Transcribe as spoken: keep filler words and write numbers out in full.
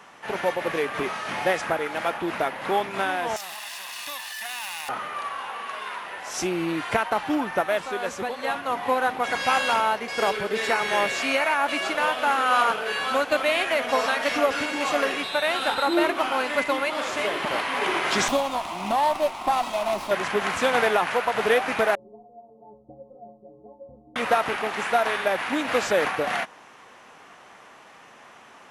Popo Pedretti, Desparin battuta con si catapulta verso il secondo. Sbagliando ancora qualche palla di troppo, diciamo. Si era avvicinata molto bene con anche due punti solo di differenza, però Bergamo in questo momento sempre. Ci sono nove palle a nostra disposizione della Popo Pedretti per per conquistare il quinto set.